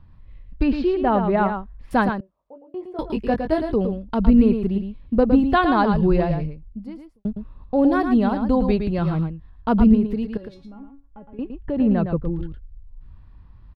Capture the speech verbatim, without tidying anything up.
ਪਿਸ਼ੀ ਦਾ ਵਿਆਹ ਸੰਨ ਉੱਨੀ ਸੌ ਇਕਹੱਤਰ ਤੋਂ ਅਭਿਨੇਤਰੀ ਬਬੀਤਾ ਨਾਲ ਹੋਇਆ ਹੈ, ਜਿਸ ਤੋਂ ਉਹਨਾਂ ਦੀਆਂ ਦੋ ਬੇਟੀਆਂ ਹਨ, ਅਭਿਨੇਤਰੀ ਕਰਿਸ਼ਮਾ ਅਤੇ ਕਰੀਨਾ ਕਪੂਰ।